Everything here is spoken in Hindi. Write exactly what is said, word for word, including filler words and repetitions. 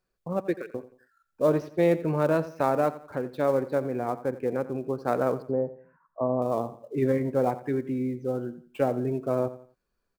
वहाँ पे कर दो। और इसमें तुम्हारा सारा खर्चा-वर्चा मिला कर के ना तुमको सारा उसमें अ, इवेंट और एक्टिविटीज़ और ट्रैवलिंग का